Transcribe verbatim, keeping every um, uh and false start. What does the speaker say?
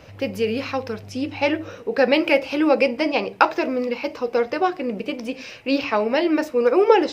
بتدي ريحه وترطيب حلو، وكمان كانت حلوه جدا يعني اكتر من ريحتها وترطيبها كانت بتدي ريحه وملمس ونعومه